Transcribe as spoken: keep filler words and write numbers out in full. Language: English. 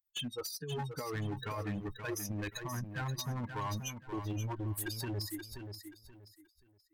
are still ongoing regarding replacing their current downtown branch with a modern facility.